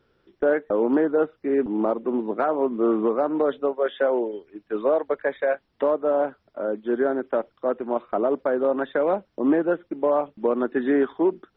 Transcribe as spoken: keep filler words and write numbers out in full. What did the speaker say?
امید است که مردم زغم زغم داشته باشه و انتظار بکشه تا در جریان تحقیقات ما خلل پیدا نشود. امید است که با با نتیجه خوب